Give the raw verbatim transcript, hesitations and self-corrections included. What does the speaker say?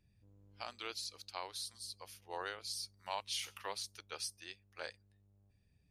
Hundreds of thousands of warriors march across the dusty plain.